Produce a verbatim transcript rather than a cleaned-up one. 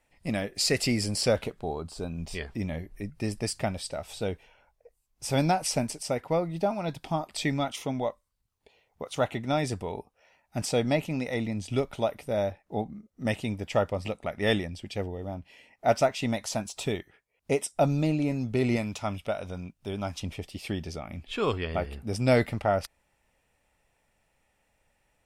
you know, cities and circuit boards and, yeah. you know, it, there's this kind of stuff. So, so in that sense, it's like, well, you don't want to depart too much from what what's recognizable. And so making the aliens look like they're, or making the tripods look like the aliens, whichever way around, that actually makes sense too. It's a million billion times better than the nineteen fifty-three design. Sure, yeah. Like, yeah, yeah. There's no comparison.